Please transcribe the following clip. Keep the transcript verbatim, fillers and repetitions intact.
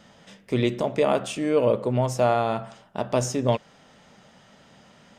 que les températures commencent à, à passer dans